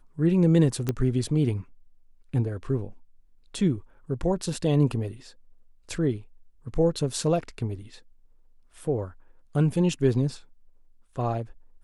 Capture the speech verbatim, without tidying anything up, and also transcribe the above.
reading the minutes of the previous meeting and their approval. two. Reports of standing committees. three. Reports of select committees. four. Unfinished business. five.